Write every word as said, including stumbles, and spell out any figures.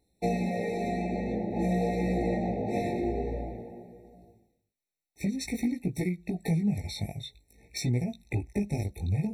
Φίλες και φίλοι του τρίτου, καλημέρα σας. Σήμερα το τέταρτο μέρο